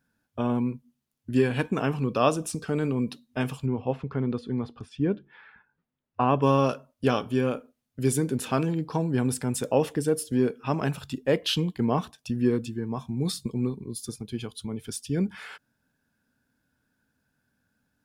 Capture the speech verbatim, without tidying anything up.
Ähm, wir hätten einfach nur da sitzen können und einfach nur hoffen können, dass irgendwas passiert. Aber ja, wir, wir sind ins Handeln gekommen, wir haben das Ganze aufgesetzt, wir haben einfach die Action gemacht, die wir, die wir machen mussten, um uns das natürlich auch zu manifestieren.